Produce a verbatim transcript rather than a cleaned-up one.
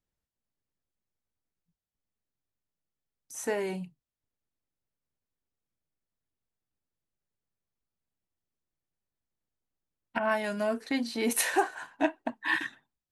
Sei. Ai, eu não acredito.